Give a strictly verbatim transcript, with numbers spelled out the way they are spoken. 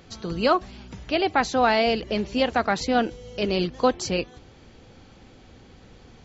estudió qué le pasó a él en cierta ocasión en el coche